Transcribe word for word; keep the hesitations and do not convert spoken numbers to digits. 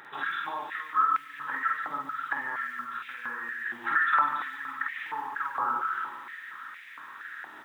Three times